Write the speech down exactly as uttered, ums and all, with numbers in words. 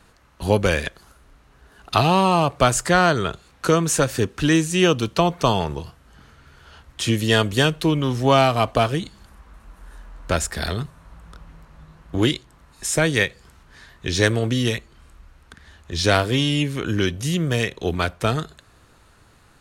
Robert. Ah, Pascal, comme ça fait plaisir de t'entendre. Tu viens bientôt nous voir à Paris? Pascal. Oui, ça y est, j'ai mon billet. J'arrive le dix mai au matin